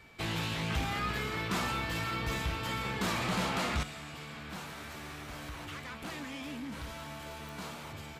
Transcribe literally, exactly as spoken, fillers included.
I got plenty